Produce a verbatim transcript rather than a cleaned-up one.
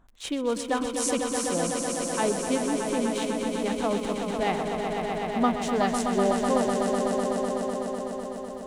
She was not sick, sir. I didn't think she could get out of bed, much less walk home.